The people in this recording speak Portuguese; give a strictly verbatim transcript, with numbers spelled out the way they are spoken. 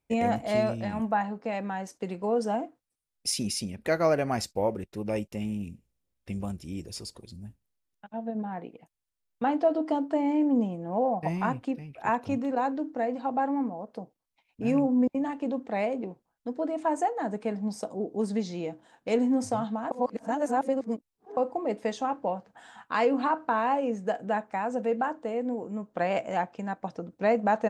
É, Tendo é, é que. um bairro que é mais perigoso, é? Sim, sim, é porque a galera é mais pobre e tudo, aí tem, tem bandido, essas coisas, né? Ave Maria. Mas em todo canto tem, menino. Ó, Tem, aqui, tem, todo aqui de canto. lado do prédio roubaram uma moto. E É, o menino aqui do prédio não podia fazer nada, que eles não são, o- os vigia. Eles não são uhum, armados, foi foi com medo, fechou a porta. Aí o rapaz da, da casa veio bater no, no pré, aqui na porta do prédio, bater